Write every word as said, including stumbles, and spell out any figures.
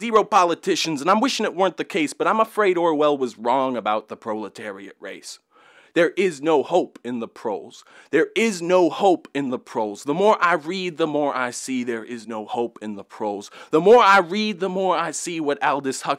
Zero politicians, and I'm wishing it weren't the case, but I'm afraid Orwell was wrong about the proletariat race. There is no hope in the proles. There is no hope in the proles. The more I read, the more I see there is no hope in the proles. The more I read, the more I see what Aldous Huxley